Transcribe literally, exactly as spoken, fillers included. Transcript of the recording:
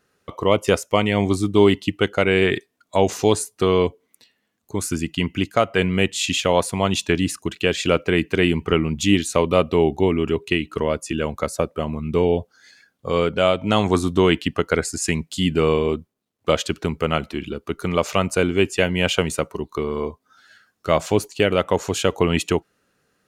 Croația-Spania am văzut două echipe care au fost, cum să zic, implicate în meci și și-au asumat niște riscuri chiar și la trei trei în prelungiri, s-au dat două goluri, ok, croații le-au încasat pe amândouă, dar n-am văzut două echipe care să se închidă așteptând penaltiurile. Pe când la Franța-Elveția, mie așa mi s-a părut că, că a fost, chiar dacă au fost și acolo niște